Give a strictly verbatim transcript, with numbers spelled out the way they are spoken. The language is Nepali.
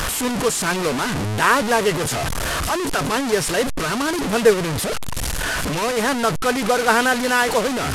सुनको साङ्लोमा दाग लागेको छ अनि तपाईँ यसलाई प्रामाणिक भन्दै हुनुहुन्छ। म यहाँ नक्कली गरगहना लिन आएको होइन।